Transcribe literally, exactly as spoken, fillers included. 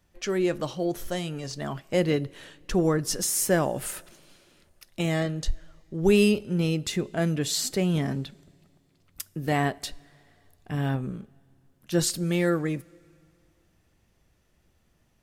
trajectory of the whole thing is now headed towards self. And we need to understand that um, just mere re-